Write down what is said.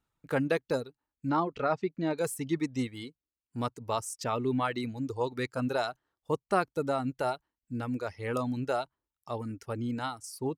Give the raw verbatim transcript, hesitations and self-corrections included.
conductor ನಾವ್ ಟ್ರಾಫಿಕ್ನ್ಯಾಗ ಸಿಗಿಬಿದ್ದೀವಿ ಮತ್ bus ಚಾಲೂ ಮಾಡಿ ಮುಂದ್ ಹೋಗ್ಬೇಕಂದ್ರ ಹೊತ್ತಾಗ್ತದ ಅಂತ ನಮ್ಗ ಹೇಳಮುಂದ ಅವನ್ ಧ್ವನಿನ ಸೋತ್